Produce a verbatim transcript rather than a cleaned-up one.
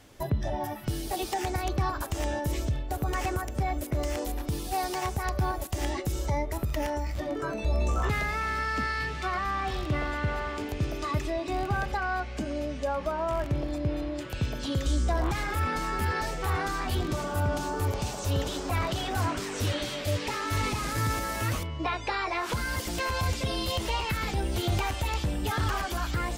取り留めないトーク、どこまでも続く。さよならさこうです動く。何回なパズルを解くように、きっと何回も知りたいを知るから。だから本当に出歩き出せ。今日も明